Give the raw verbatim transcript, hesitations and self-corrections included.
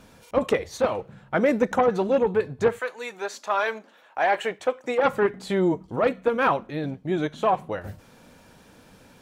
Okay, so I made the cards a little bit differently this time. I actually took the effort to write them out in music software.